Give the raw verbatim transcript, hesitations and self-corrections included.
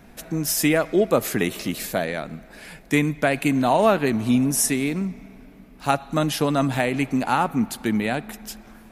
sehr oberflächlich feiern. Denn bei genauerem Hinsehen hat man schon am Heiligen Abend bemerkt,